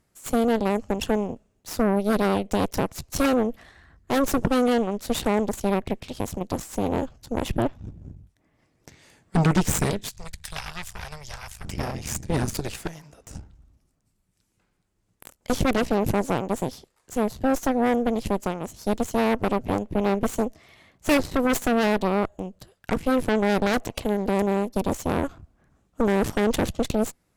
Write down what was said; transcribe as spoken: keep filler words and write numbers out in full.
Szene lernt man schon zu jeder Idee zu akzeptieren und einzubringen und zu schauen, dass jeder glücklich ist mit der Szene zum Beispiel. Wenn du dich selbst mit Clara vor einem Jahr vergleichst, wie hast du dich verändert? Ich würde auf jeden Fall sagen, dass ich selbstbewusster geworden bin. Ich würde sagen, dass ich jedes Jahr bei der Bandbühne ein bisschen selbstbewusster werde und auf jeden Fall neue Leute kennenlerne, jedes Jahr und neue Freundschaften schließe.